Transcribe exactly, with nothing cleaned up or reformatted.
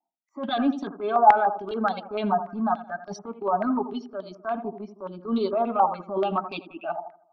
Seda lihtsalt ei ole alati võimalik eemalt hinnata, kas tegu on õhupistoli, stardipistoli, tulirelva või selle maketiga.